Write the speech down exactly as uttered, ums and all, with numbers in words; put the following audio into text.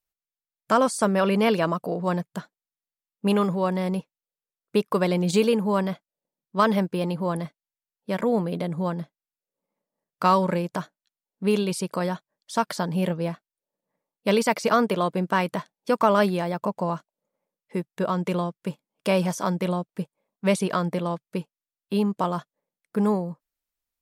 Talossamme oli neljä makuuhuonetta. Minun huoneeni, pikkuveleni Jillin huone, vanhempieni huone ja ruumiiden huone. Kauriita, villisikoja, saksan hirviä ja lisäksi antiloopin päitä, joka lajia ja kokoa. Hyppyantilooppi, keihäsantilooppi, vesiantilooppi, impala, gnuu.